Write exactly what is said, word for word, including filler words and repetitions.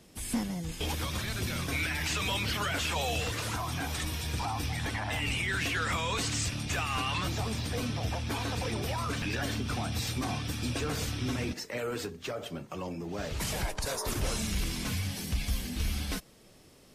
seven. Maximum Threshold. And here's your hosts, Dom. It's unstable, but possibly worse. He's actually quite smart. He just makes errors of judgment along the way. Testing.